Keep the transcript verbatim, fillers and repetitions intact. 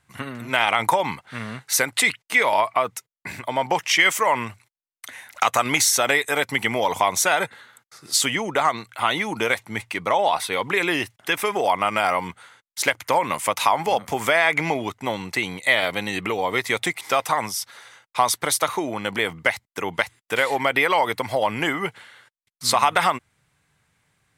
mm. när han kom. Mm. Sen tycker jag att om man bortser från att han missade rätt mycket målchanser, så gjorde han, han gjorde rätt mycket bra. Så jag blev lite förvånad när de släppte honom, för att han var på väg mot någonting även i Blåvitt. Jag tyckte att hans, hans prestationer blev bättre och bättre, och med det laget de har nu så hade han